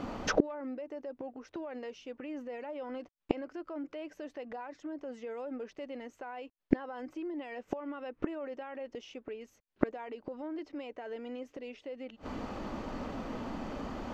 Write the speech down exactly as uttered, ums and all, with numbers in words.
Shkuar mbetet e përkushtuar ndaj Shqipërisë dhe rajonit e në këtë kontekst është e gatshme të zgjerojë mbështetjen e saj në avancimin e reformave prioritare të Shqipërisë. Kryetari i Kuvendit Meta dhe Ministri i Shtetit